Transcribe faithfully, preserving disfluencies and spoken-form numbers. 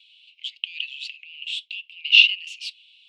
Os tutores, os alunos topam mexer nessas coisas.